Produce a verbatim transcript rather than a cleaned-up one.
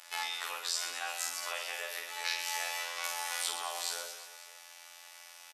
Die größten Herzenszweige der Filmgeschichte. Zu Hause.